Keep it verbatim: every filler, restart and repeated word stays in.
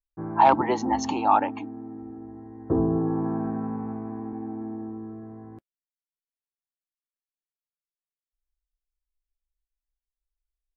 I hope it isn't as chaotic.